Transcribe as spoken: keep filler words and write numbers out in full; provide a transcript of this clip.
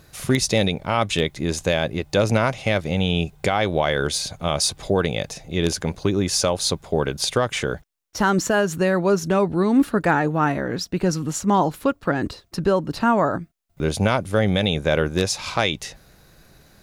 freestanding object is that it does not have any guy wires uh, supporting it. It is a completely self-supported structure. Tom says there was no room for guy wires because of the small footprint to build the tower. There's not very many that are this height